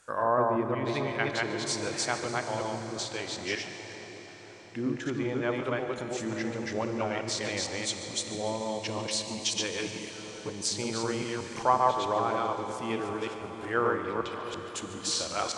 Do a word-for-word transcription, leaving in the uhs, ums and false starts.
are the amusing accidents that happen on the stage. Due to the inevitable confusion of one-night stands, long jumps each day, when scenery and props arrive at the theater, they are very hard to be set up.